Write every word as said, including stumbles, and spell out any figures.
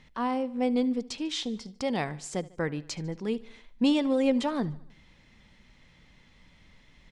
"I've an invitation to dinner," said Bertie timidly. "Me and William John."